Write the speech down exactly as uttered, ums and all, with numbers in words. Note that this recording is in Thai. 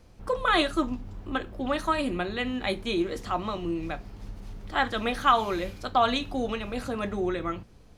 ก็ไม่คือมันกูไม่ค่อยเห็นมันเล่นไอจีด้วยซ้ำอะมึงแบบถ้าจะไม่เข้าเลยสตอรี่กูมันยังไม่เคยมาดูเลยมั้ง